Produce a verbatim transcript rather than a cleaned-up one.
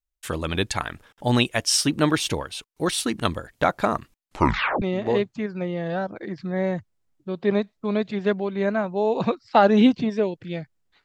for a limited time, only at Sleep Number stores or sleep number dot com. एक चीज नहीं है यार, इसमें जो तूने तूने चीजें बोली है ना, वो सारी ही चीजें होती हैं